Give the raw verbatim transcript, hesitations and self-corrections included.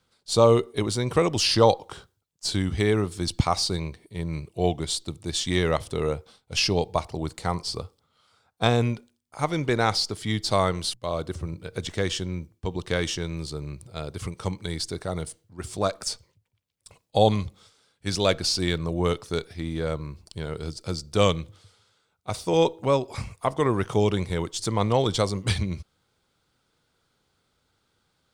So it was an incredible shock to hear of his passing in August of this year after a, a short battle with cancer. And having been asked a few times by different education publications and uh, different companies to kind of reflect on his legacy and the work that he um, you know, has, has done, I thought, well, I've got a recording here which to my knowledge hasn't been